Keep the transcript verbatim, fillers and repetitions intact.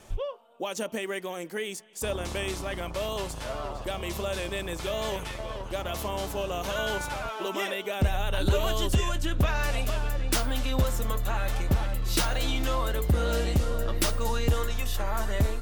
Watch her pay rate gon' increase, selling bass like I'm Bose. Got me flooded in this gold, got a phone full of hoes. Blue money got her out of lows. I love what you do with your body, come and get what's in my pocket. Shawty, you know where to put it, I'm fucking with only you, shawty.